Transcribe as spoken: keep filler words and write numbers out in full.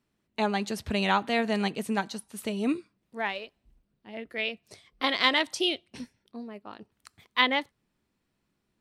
and like just putting it out there, then like isn't that just the same? Right. I agree. And N F T, oh my God. N F T